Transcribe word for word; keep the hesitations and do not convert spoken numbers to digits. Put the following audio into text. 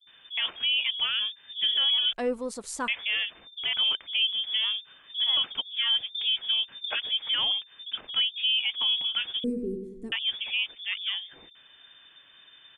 Ovals of suck. Ruby.